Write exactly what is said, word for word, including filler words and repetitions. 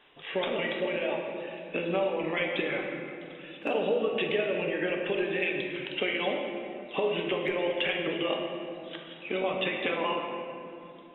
front, let me point it out. There's another one right there. That'll hold it together when you're going to put it in, so you don't, hoses don't get all tangled up. You don't want to take that off.